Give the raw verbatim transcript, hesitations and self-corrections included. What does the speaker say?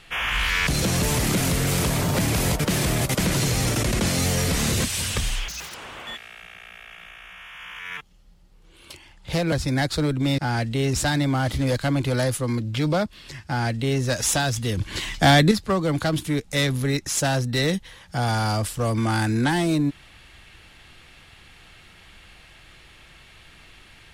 Hellas in action with me. Uh, this Sunny Martin. We are coming to you live from Juba. Uh, this uh, Thursday. Uh, this program comes to you every Thursday uh, from uh, nine.